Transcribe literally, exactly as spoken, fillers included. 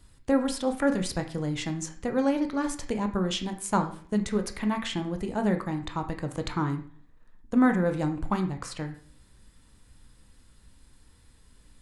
There were still further speculations that related less to the apparition itself than to its connection with the other grand topic of the time, the murder of young Poindexter.